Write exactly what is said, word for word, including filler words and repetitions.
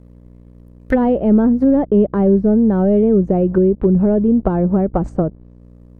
প্ৰায় এমাহজোৰা এই আয়োজন নাৱেৰে উজাই গৈ পোন্ধৰ দিন পাৰ হোৱাৰ পাছত